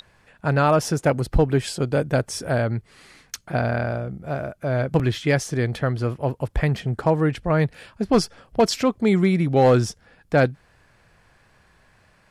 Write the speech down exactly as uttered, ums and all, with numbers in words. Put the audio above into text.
analysis that was published, so that that's um, uh, uh, uh, published yesterday in terms of, of, of pension coverage, Brian. I suppose what struck me really was that